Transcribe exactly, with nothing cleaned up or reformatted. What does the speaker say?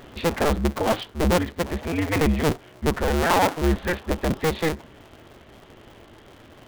Because because the Holy Spirit is living in you, you can now resist the temptation